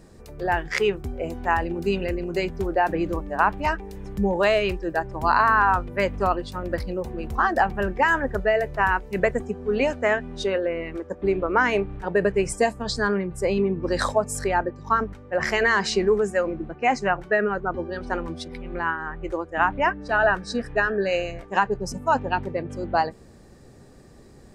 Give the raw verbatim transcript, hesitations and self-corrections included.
להרחיב את הלימודים ללימודי תעודה בהידרותרפיה, מורה עם תעודת הוראה ותואר ראשון בחינוך מיוחד, אבל גם לקבל את ההיבט הטיפולי יותר של מטפלים במים. הרבה בתי ספר שלנו נמצאים עם בריכות שחייה בתוכם, ולכן השילוב הזה הוא מתבקש, והרבה מאוד מהבוגרים שלנו ממשיכים להידרותרפיה. אפשר להמשיך גם לתרפיות נוספות, תרפיה באמצעות בעלי.